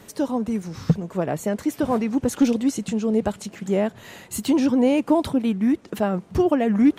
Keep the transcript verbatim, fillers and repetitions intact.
Triste rendez-vous. Donc voilà, c'est un triste rendez-vous parce qu'aujourd'hui c'est une journée particulière. C'est une journée contre les luttes, enfin pour la lutte